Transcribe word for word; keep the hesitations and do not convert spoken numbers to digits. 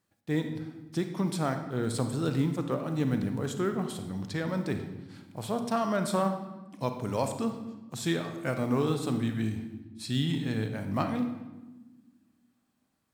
Den stikkontakt, øh, som sidder lige for døren, jamen den var i stykker, så noterer man det. Og så tager man så op på loftet og ser, er der noget, som vi vil sige øh, er en mangel.